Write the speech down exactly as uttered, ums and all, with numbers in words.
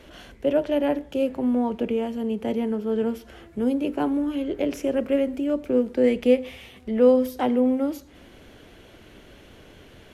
Pero aclarar que como autoridad sanitaria nosotros no indicamos el, el cierre preventivo, producto de que los alumnos